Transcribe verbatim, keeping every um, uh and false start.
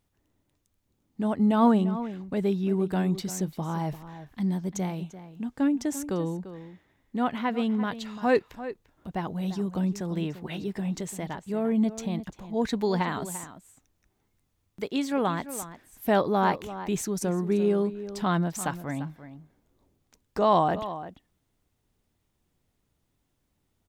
Not knowing whether you were going to survive another day, not going to school, not having much hope about where you're going to live, where you're going to set up. You're in a tent, a portable house. The Israelites felt like this was a real time of suffering. God